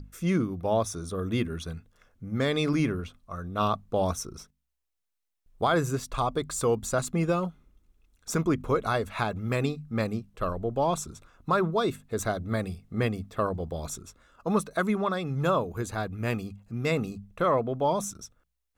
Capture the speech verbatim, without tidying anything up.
few bosses are leaders, and many leaders are not bosses. Why does this topic so obsess me, though? Simply put, I have had many, many terrible bosses. My wife has had many, many terrible bosses. Almost everyone I know has had many, many terrible bosses.